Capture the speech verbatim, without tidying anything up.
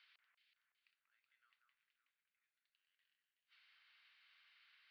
Like, you know.